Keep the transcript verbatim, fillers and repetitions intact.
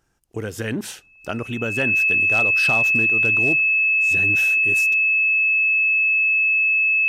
Oder Senf? Dann doch lieber Senf, denn egal ob scharf, mild oder grob, Senf ist